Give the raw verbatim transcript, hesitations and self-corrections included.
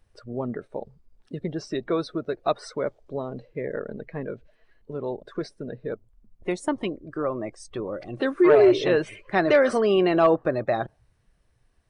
It's wonderful. You can just see it goes with the upswept blonde hair and the kind of little twist in the hip. There's something Girl Next Door and there fresh really is. And kind of there clean is... and open about it.